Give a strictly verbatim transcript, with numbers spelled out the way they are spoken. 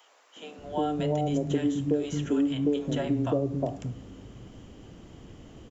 Hinghwa Methodist Church, Louis Road and Binjai Park.